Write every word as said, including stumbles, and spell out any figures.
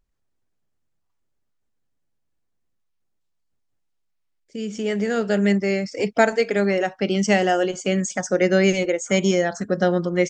Sí, sí, entiendo totalmente. Es, es parte, creo que, de la experiencia de la adolescencia, sobre todo, y de crecer y de darse cuenta de un montón de